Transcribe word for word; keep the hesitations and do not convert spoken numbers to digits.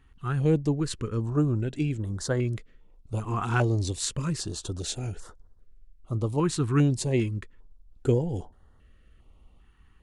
I heard the whisper of Rune at evening saying, "There are islands of spices to the south," and the voice of Rune saying, "Go."